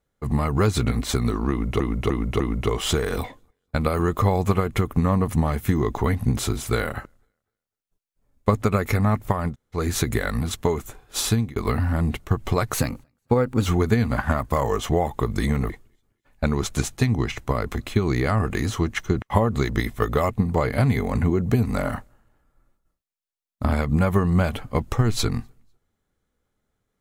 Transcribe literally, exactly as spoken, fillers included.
of my residence in the Rue d'Auxerre, and I recall that I took none of my few acquaintances there. But that I cannot find the place again is both singular and perplexing, for it was within a half-hour's walk of the University, and was distinguished by peculiarities which could hardly be forgotten by anyone who had been there. I have never met a person